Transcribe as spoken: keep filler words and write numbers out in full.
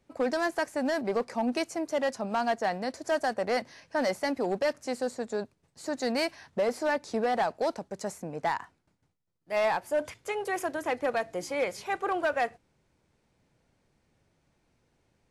골드만삭스는 미국 경기 침체를 전망하지 않는 투자자들은 현 에스 앤 피 오백 지수 수준, 수준이 매수할 기회라고 덧붙였습니다. 네, 앞서 특징주에서도 살펴봤듯이 쉐브론과 같은